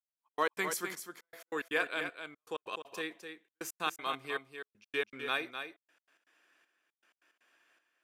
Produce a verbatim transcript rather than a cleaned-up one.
All right, thanks, All right, for, thanks for for yet and, and club update. This time I'm here, I'm here, Jim Knight.